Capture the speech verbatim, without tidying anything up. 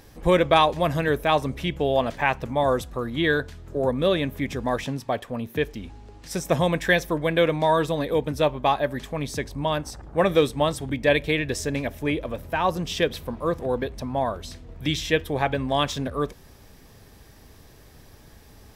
put about one hundred thousand people on a path to Mars per year, or a million future Martians by twenty fifty. Since the home and transfer window to Mars only opens up about every twenty-six months, one of those months will be dedicated to sending a fleet of a thousand ships from Earth orbit to Mars. These ships will have been launched into Earth